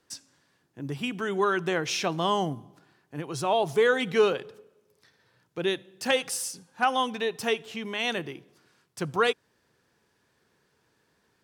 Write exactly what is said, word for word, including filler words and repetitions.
And the Hebrew word there, shalom. And it was all very good. But it takes, how long did it take humanity to break